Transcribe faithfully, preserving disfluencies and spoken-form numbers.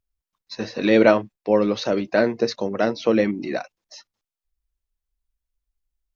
Se celebran por los habitantes con gran solemnidad.